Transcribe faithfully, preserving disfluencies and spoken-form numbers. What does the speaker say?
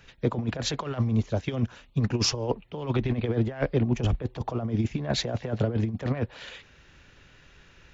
el comunicarse con la administración, incluso todo lo que tiene que ver ya en muchos aspectos con la medicina, se hace a través de Internet.